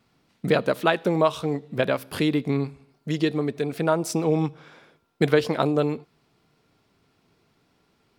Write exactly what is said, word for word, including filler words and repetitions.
Wer darf Leitung machen? Wer darf predigen? Wie geht man mit den Finanzen um? Mit welchen anderen